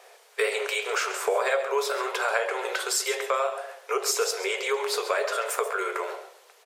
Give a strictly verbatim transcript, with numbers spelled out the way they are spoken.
Wer hingegen schon vorher bloß an Unterhaltung interessiert war, nutzt das Medium zur weiteren Verblödung.